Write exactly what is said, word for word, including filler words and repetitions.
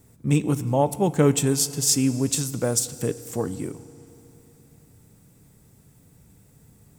Meet with multiple coaches to see which is the best fit for you.